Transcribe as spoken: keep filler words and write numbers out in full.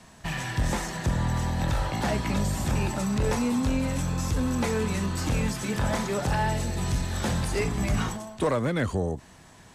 I can see a million years, a million tears behind your eyes. Take me home. Τώρα δεν έχω